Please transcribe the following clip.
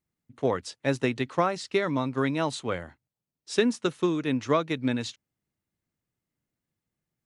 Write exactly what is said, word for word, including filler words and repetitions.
reports as they decry scaremongering elsewhere. Since the Food and Drug Administration